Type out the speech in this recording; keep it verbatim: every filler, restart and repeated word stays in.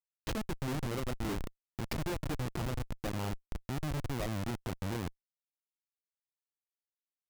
여러 가지